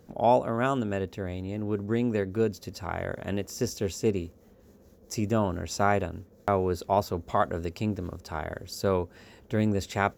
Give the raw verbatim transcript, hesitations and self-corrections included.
all around the Mediterranean would bring their goods to Tyre and its sister city, Sidon or Sidon, was also part of the kingdom of Tyre. So during this chapter,